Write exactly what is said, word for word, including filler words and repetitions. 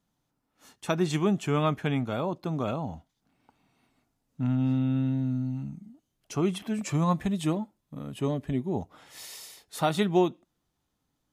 차디 집은 조용한 편인가요? 어떤가요? 음, 저희 집도 좀 조용한 편이죠. 어, 조용한 편이고, 사실 뭐,